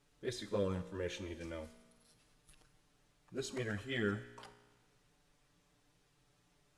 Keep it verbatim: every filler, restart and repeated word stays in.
Basic level information you need to know. This meter here